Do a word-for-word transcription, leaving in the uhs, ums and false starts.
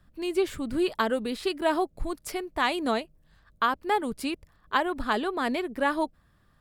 আপনি যে শুধুই আরও বেশি গ্রাহক খুঁজছেন তাই নয়, আপনার উচিত আরও ভালো মানের গ্রাহক